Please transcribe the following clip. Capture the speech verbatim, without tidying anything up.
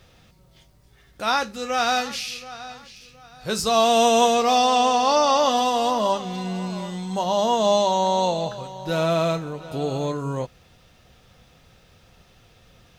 قدرش هزاران ماه در قرآن